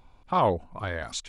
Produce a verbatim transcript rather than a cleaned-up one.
"How?" I asked.